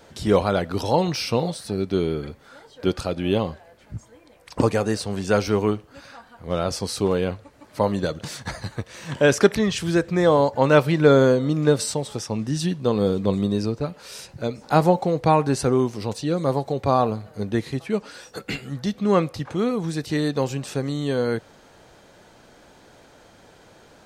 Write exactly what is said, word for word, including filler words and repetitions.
qui aura la grande chance de, de traduire. Regardez son visage heureux. Voilà, son sourire. Formidable. euh, Scott Lynch, vous êtes né en, en avril euh, mille neuf cent soixante-dix-huit dans le, dans le Minnesota. Euh, avant qu'on parle des salauds gentilshommes, avant qu'on parle d'écriture, dites-nous un petit peu, vous étiez dans une famille... Euh,